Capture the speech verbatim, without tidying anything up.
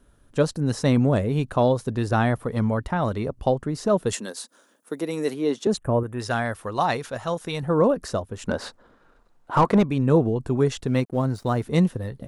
Just in the same way, he calls the desire for immortality a paltry selfishness, forgetting that he has just called the desire for life a healthy and heroic selfishness. How can it be noble to wish to make one's life infinite